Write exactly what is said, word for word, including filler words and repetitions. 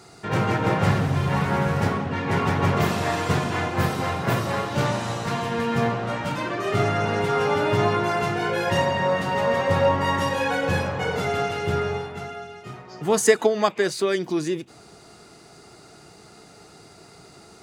Você como uma pessoa, inclusive...